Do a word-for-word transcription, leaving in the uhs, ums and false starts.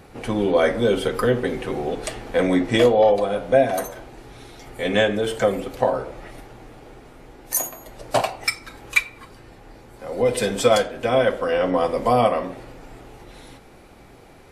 tool like this, a crimping tool, and we peel all that back, and then this comes apart. Now what's inside the diaphragm on the bottom